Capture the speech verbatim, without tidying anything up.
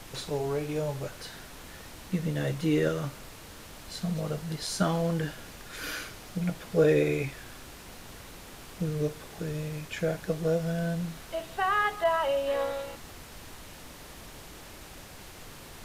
this little radio, but give you an idea somewhat of the sound. I'm gonna play. We will play track eleven. If I die young.